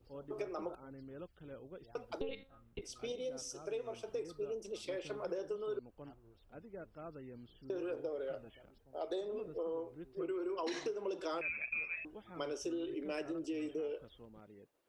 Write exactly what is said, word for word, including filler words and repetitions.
experience ഇത്രയും വർഷത്തെ എക്സ്പീരിയൻസിന് ശേഷം അദ്ദേഹത്തിന് എന്താ പറയാ അദ്ദേഹം ഒരു ഒരു ഔട്ട് നമ്മൾ മനസ്സിൽ ഇമാജിൻ ചെയ്ത്